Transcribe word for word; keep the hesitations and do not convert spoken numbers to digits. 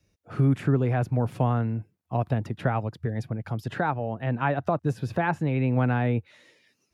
who truly has more fun, authentic travel experience when it comes to travel. And I, I thought this was fascinating when I